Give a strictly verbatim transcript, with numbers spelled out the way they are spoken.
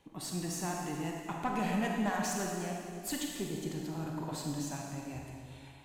osmdesát devět a pak hned následně, co četli děti do toho roku osmdesát devět?